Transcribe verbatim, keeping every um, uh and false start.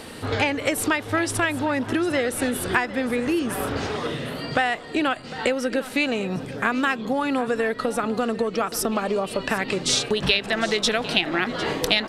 And it's my first time going through there since I've been released. But, you know, it was a good feeling. I'm not going over there because I'm going to go drop somebody off a package. We gave them a digital camera, and